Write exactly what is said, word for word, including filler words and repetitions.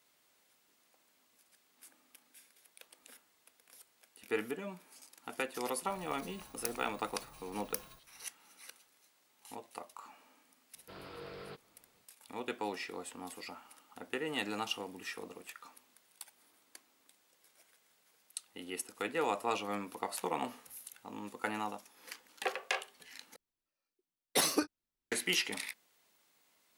Теперь берем, опять его разравниваем и загибаем вот так вот внутрь. Вот так. Вот и получилось у нас уже оперение для нашего будущего дротика. Есть такое дело, отваживаем пока в сторону, пока не надо. Спички.